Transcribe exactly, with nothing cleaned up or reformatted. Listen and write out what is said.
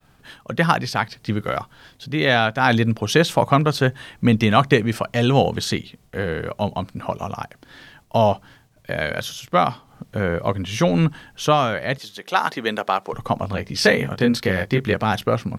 Og det har de sagt, de vil gøre. Så det er, der er lidt en proces for at komme der til, men det er nok det, vi for alvor vil se, øh, om, om den holder eller ej. Og øh, altså, så spørger øh, organisationen, så er de så klar, de venter bare på, at der kommer den rigtige sag, og den skal, det bliver bare et spørgsmål